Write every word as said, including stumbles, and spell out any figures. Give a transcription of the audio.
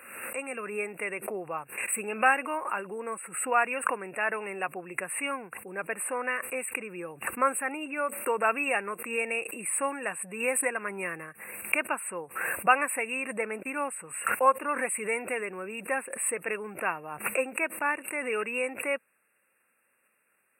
en el oriente de Cuba. Sin embargo, algunos usuarios comentaron en la publicación. Una persona escribió: Manzanillo todavía no tiene y son las diez de la mañana. ¿Qué pasó? ¿Van a seguir de mentirosos? Otro residente de Nuevitas se preguntaba: ¿en qué parte de Oriente